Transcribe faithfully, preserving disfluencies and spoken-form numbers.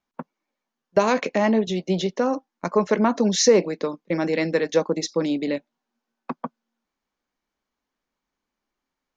Dark Energy Digital ha confermato un seguito prima di rendere il gioco disponibile.